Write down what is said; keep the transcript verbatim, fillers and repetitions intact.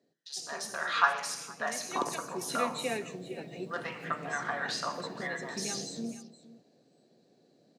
just as their highest, best possible self, living from their higher self-awareness.